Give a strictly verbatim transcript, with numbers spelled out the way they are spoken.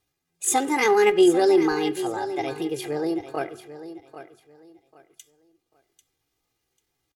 Something I want to be really mindful of that I think is really important